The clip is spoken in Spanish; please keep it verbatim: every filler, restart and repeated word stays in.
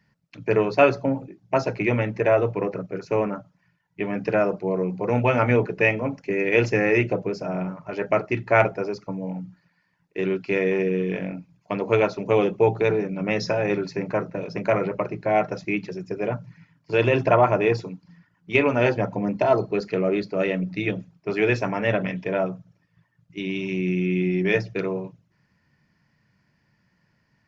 Pero ¿sabes cómo pasa? Que yo me he enterado por otra persona, yo me he enterado por, por un buen amigo que tengo, que él se dedica pues a, a repartir cartas, es como el que cuando juegas un juego de póker en la mesa, él se encarga, se encarga de repartir cartas, fichas, etcétera. Entonces él, él trabaja de eso. Y él una vez me ha comentado pues que lo ha visto ahí a mi tío. Entonces yo de esa manera me he enterado. Y ves, pero